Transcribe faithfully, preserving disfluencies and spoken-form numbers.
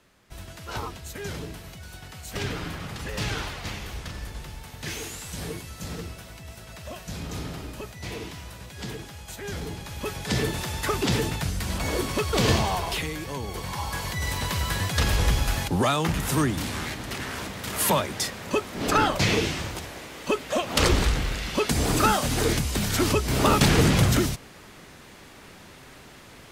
K O. Round three. Fight.